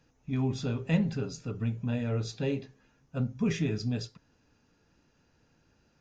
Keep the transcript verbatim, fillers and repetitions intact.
He also enters the Brinkmeyer estate and pushes Miss